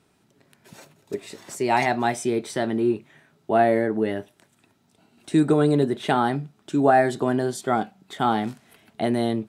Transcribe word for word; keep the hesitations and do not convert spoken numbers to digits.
Which, see, I have my C H seventy wired with two going into the chime, two wires going to the chime, and then